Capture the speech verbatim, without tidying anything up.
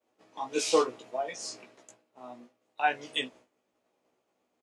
on this sort of device. Um, I'm in